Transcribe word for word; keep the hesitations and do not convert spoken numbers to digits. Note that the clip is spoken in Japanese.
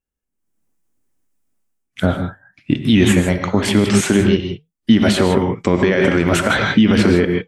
あ、いいですね。なんかこう仕事するにいい場所と出会えたと言いますか、いい場所で